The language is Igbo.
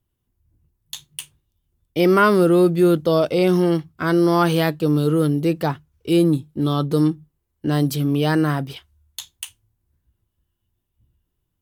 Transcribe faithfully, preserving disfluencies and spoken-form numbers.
Emma nwere obi ụtọ ịhụ anụ ọhịa Cameroon dịka enyi na ọdụm na njem ya na-abịa.